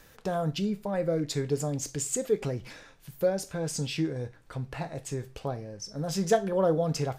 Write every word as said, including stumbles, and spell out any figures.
Down G five oh two, designed specifically for first-person shooter competitive players. And that's exactly what I wanted.